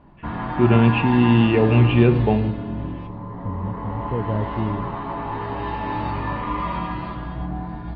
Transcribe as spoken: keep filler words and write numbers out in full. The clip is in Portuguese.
durante alguns dias bons. Vou pegar aqui.